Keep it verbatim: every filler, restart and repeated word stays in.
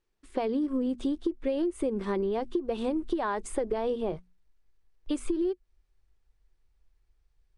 फैली हुई थी कि प्रेम सिंघानिया की बहन की आज सगाई है, इसीलिए